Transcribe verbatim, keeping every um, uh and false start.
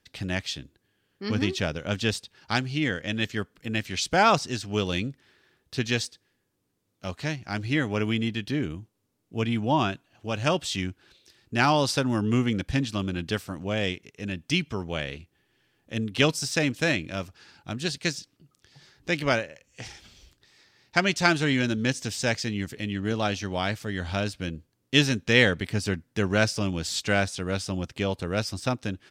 connection mm-hmm. with each other of just, I'm here. And if your and if your spouse is willing to just, okay, I'm here. What do we need to do? What do you want? What helps you? Now all of a sudden we're moving the pendulum in a different way, in a deeper way. And guilt's the same thing of, I'm just, because think about it. How many times are you in the midst of sex and you and you realize your wife or your husband isn't there because they're they're wrestling with stress, they're wrestling with guilt, or wrestling something,